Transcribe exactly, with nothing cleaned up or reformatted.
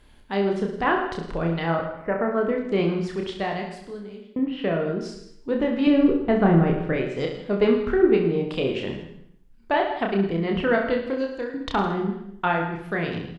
I was about to point out several other things which that explanation shows, with a view, as I might phrase it, of improving the occasion. But having been interrupted for the third time, I refrain.